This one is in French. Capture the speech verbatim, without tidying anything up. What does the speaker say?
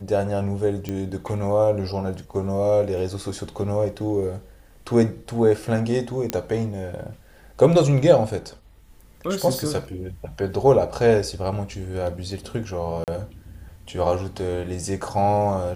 dernières nouvelles de, de Konoha, le journal du Konoha, les réseaux sociaux de Konoha et tout. euh, tout, est, tout est flingué et tout, et t'as Pain. euh, comme dans une guerre en fait. Ouais, Je c'est pense que ça. ça peut, ça peut être drôle. Après, si vraiment tu veux abuser le truc, genre, euh, tu rajoutes euh, les écrans, euh,